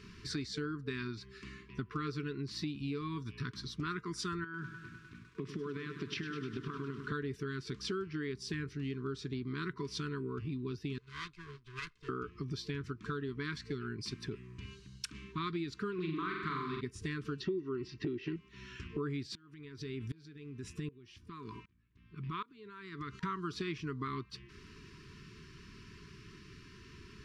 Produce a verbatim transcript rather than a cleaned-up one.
He served as the president and C E O of the Texas Medical Center. Before that, the chair of the Department of Cardiothoracic Surgery at Stanford University Medical Center, where he was the inaugural director of the Stanford Cardiovascular Institute. Bobby is currently my colleague at Stanford's Hoover Institution, where he's serving as a visiting distinguished fellow. Now, Bobby and I have a conversation about